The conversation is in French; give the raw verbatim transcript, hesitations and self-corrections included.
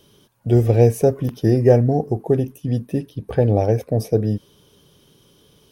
devrait s'appliquer également aux collectivités qui prennent la responsabilité